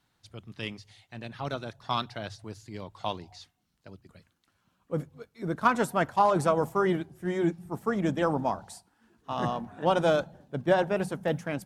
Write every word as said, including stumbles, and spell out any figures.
certain things, and then how does that contrast with your colleagues? That would be great. Well, the contrast with my colleagues, I'll refer you to, for you, refer you to their remarks. Um, one of the, the benefits of Fed transparency